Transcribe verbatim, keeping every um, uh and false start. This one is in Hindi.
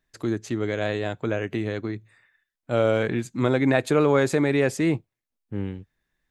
कोई अच्छी वगैरह है या क्लैरिटी है कोई, मतलब कि नेचुरल वॉइस है मेरी ऐसी। हम्म